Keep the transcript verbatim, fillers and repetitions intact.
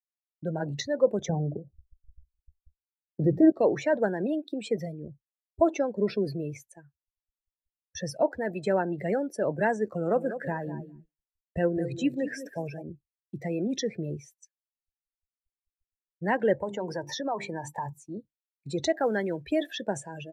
do magicznego pociągu. Gdy tylko usiadła na miękkim siedzeniu, pociąg ruszył z miejsca. Przez okna widziała migające obrazy kolorowych krain, pełnych dziwnych stworzeń i tajemniczych miejsc. Nagle pociąg zatrzymał się na stacji, gdzie czekał na nią pierwszy pasażer.